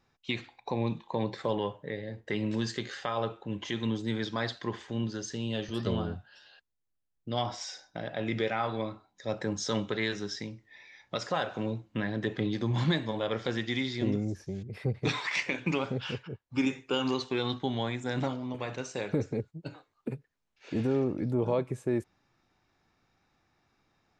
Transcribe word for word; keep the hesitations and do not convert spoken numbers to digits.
Que, como, como tu falou, é, tem música que fala contigo nos níveis mais profundos, assim, e ajudam a, Sim, nossa, a, a liberar alguma, aquela tensão presa, assim. Mas claro, como, né, depende do momento, não dá pra fazer dirigindo, sim, sim. gritando aos plenos pulmões, né, não, não vai dar certo. E do, e do rock, você